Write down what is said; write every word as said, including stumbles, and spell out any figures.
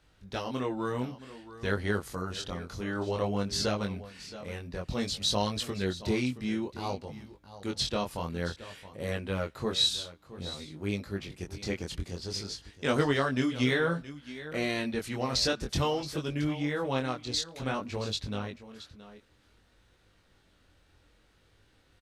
Domino Room. They're here first on Clear one oh one point seven and uh, playing some songs from their debut album. Good stuff on there. And uh, of course, you know, we encourage you to get the tickets because this is, you know, here we are, new year. And if you want to set the tone for the new year, why not just come out and join us tonight?